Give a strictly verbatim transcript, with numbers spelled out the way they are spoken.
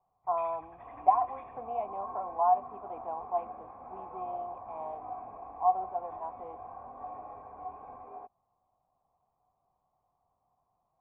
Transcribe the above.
Um, that works for me. I know for a lot of people they don't like the squeezing and all those other methods.